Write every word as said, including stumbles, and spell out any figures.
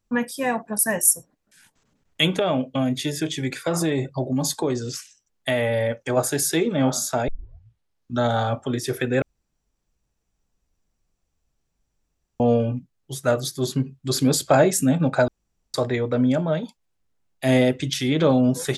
Como é que é o processo? Então, antes eu tive que fazer algumas coisas. É, eu acessei, né, o site da Polícia Federal com os dados dos, dos meus pais, né, no caso só dei o da minha mãe. É, pediram um